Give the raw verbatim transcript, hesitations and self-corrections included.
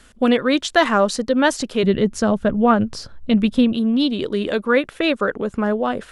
When it reached the house, it domesticated itself at once, and became immediately a great favorite with my wife.